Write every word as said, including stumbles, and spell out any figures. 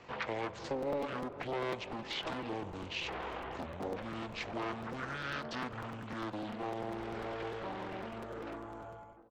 Hard for your plans, but still I miss the moments when we didn't get along.